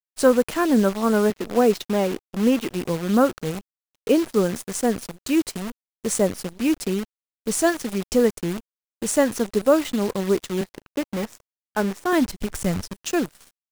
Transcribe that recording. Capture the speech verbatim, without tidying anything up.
So the canon of honorific waste may, immediately or remotely, influence the sense of duty, the sense of beauty, the sense of utility, the sense of devotional or ritualistic fitness, and the scientific sense of truth.